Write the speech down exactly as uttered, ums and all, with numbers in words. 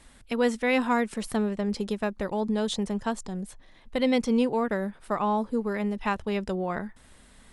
It was very hard for some of them to give up their old notions and customs, but it meant a new order for all who were in the pathway of the war.